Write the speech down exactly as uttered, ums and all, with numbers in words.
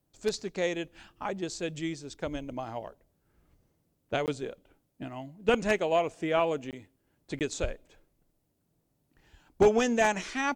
sophisticated. I just said, Jesus, come into my heart. That was it. You know, it doesn't take a lot of theology to get saved. But when that happens,